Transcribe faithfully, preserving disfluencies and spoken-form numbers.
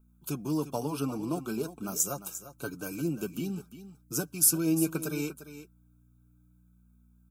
Это было положено много лет назад, когда Линда Бин, записывая некоторые